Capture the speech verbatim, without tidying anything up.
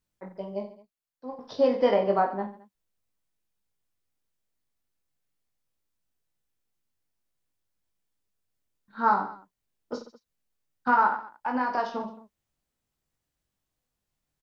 काट देंगे तो खेलते रहेंगे बाद में। हाँ। उस हाँ, अनाथ आश्रम।